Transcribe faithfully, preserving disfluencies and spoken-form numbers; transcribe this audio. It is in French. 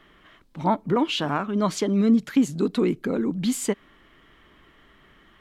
Blanchard, une ancienne monitrice d'auto-école au Bicêtre,